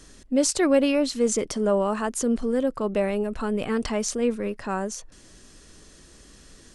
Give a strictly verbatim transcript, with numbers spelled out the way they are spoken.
Mister Whittier's visit to Lowell had some political bearing upon the anti-slavery cause.